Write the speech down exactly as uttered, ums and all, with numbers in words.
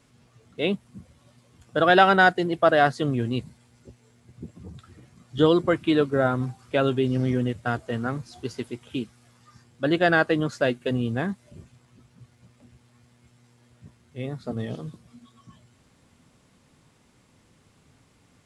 Okay? Pero kailangan natin iparehas yung unit. Joule per kilogram, Kelvin yung unit natin ng specific heat. Balikan natin yung slide kanina. Okay, saan na yun?